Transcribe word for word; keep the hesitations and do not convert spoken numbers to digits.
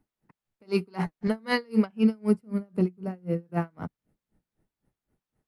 películas. No me lo imagino mucho en una película de drama.